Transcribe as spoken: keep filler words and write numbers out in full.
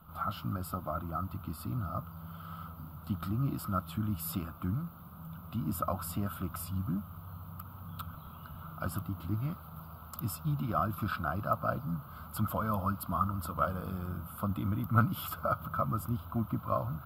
Taschenmesser-Variante gesehen habe. Die Klinge ist natürlich sehr dünn, die ist auch sehr flexibel. Also die Klinge ist ideal für Schneidarbeiten, zum Feuerholz machen und so weiter. Von dem redet man nicht, da kann man es nicht gut gebrauchen.